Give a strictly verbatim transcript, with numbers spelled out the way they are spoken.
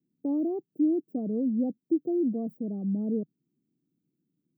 तर त्यो चरो यत्तिकै बसेर मर्यो।